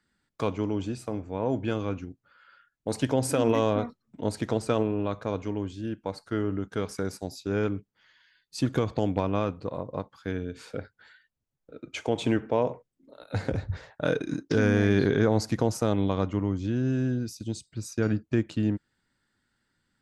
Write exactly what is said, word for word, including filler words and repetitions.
Cardiologie, ça me va, ou bien radio. En ce qui concerne la, D'accord. en ce qui concerne la cardiologie, parce que le cœur, c'est essentiel. Si le cœur tombe malade, a- après, tu continues pas. Euh, Ouais. Et, et en ce qui concerne la radiologie, c'est une spécialité qui